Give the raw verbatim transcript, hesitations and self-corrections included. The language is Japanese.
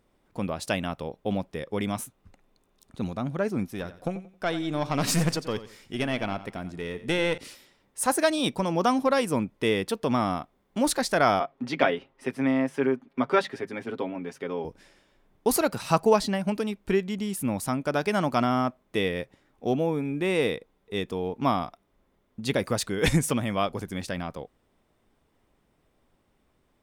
今度はしたいなと思っております。ちょモダンホライゾンについては今回の話ではちょっといけないかなって感じで、でさすがにこのモダンホライゾンってちょっとまあもしかしたら次回説明する、まあ、詳しく説明すると思うんですけど、おそらく箱はしない、本当にプレリリースの参加だけなのかなって思うんで、えーとまあ次回詳しくその辺はご説明したいなと